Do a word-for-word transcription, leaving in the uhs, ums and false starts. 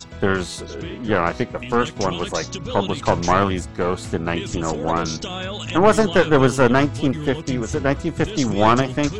There's, uh, you know, I think the first one was like called, was called Marley's Ghost in nineteen oh one. And wasn't there, there was a nineteen fifty, was it nineteen fifty-one, I think?